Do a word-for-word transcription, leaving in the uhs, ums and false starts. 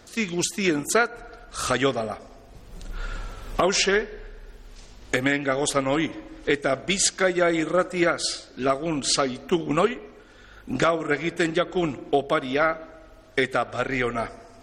Zi guztientzat jaio dala. Hauxe, hemen gagozan hoi, eta Bizkaia irratiaz lagun zaitugun hoi, gaur egiten jakun oparia eta barri ona.